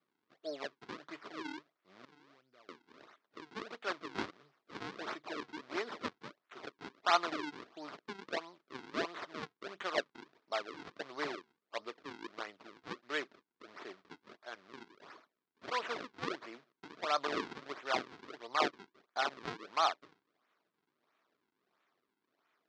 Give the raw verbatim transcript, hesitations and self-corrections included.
family whose one once interrupted by the second wave of the COVID nineteen outbreak in cities and media. Social security collaboration with Rand Supermarket and Media Mart.